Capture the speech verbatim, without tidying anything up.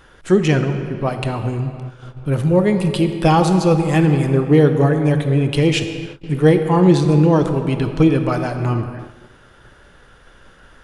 True, General, replied Calhoun, but if Morgan can keep thousands of the enemy in the rear guarding their communication, the great armies of the North will be depleted by that number.